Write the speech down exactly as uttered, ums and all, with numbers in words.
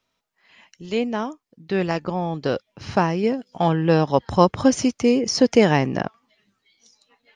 Les nains de la Grande Faille ont leur propre cité souterraine.